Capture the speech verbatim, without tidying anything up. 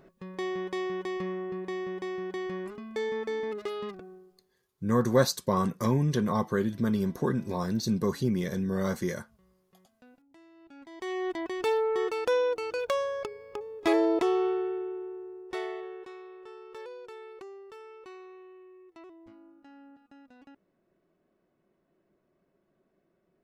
Nordwestbahn owned and operated many important lines in Bohemia and Moravia.